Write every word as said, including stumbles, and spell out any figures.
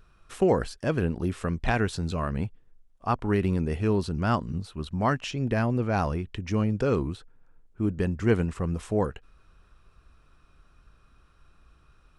force, evidently from Patterson's army, operating in the hills and mountains, was marching down the valley to join those who had been driven from the fort.